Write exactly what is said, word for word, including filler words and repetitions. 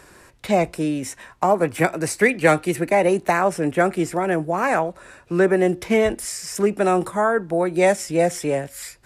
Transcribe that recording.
techies, all the jun- the street junkies. We got eight thousand junkies running wild, living in tents, sleeping on cardboard. Yes, yes, yes.